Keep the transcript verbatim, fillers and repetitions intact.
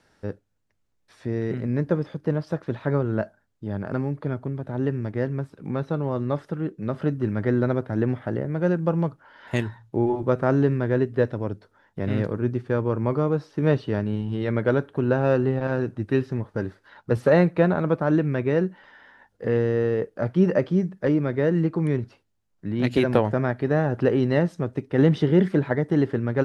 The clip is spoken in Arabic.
في مم. ان انت بتحط نفسك في الحاجة ولا لا. يعني انا ممكن اكون بتعلم مجال مس... مثلا، ولنفرض نفرض المجال اللي انا بتعلمه حاليا مجال البرمجة، حلو. وبتعلم مجال الداتا برضه. يعني هي مم. اوريدي فيها برمجة بس ماشي، يعني هي مجالات كلها ليها ديتيلز مختلفة. بس ايا كان انا بتعلم مجال، آه، اكيد اكيد اي مجال ليه كوميونتي، ليه كده اكيد طبعا. مجتمع كده، هتلاقي ناس ما بتتكلمش غير في الحاجات اللي في المجال